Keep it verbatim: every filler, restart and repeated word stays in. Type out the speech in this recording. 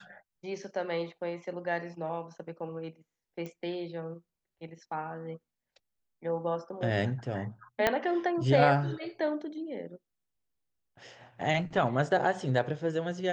Disso também, de conhecer lugares novos, saber como eles festejam, o que eles fazem. Eu gosto muito É, dessa parte. então. Pena que eu não tenho tempo Já. nem tanto dinheiro. É, então, mas dá- assim, dá pra fazer umas